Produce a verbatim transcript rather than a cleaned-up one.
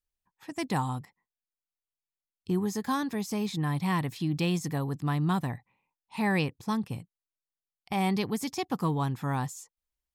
For the dog. It was a conversation I'd had a few days ago with my mother, Harriet Plunkett, and it was a typical one for us.